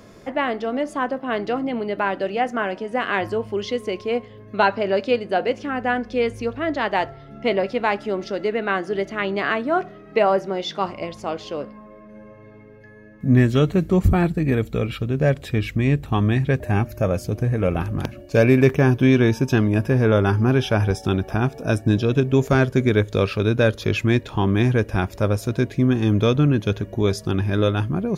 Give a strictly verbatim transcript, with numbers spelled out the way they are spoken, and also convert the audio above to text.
به انجام صد و پنجاه نمونه برداری از مراکز عرضه و فروش سکه و پلاک الیزابت کردند که سی و پنج عدد پلاک وکیوم شده به منظور تعیین عیار به آزمایشگاه ارسال شد. نجات دو فرد گرفتار شده در چشمه تامهر تفت توسط هلال احمر. جلیل کهدویی رئیس جمعیت هلال احمر شهرستان تفت از نجات دو فرد گرفتار شده در چشمه تامهر تفت توسط تیم امداد و نجات کوهستان هلال احمر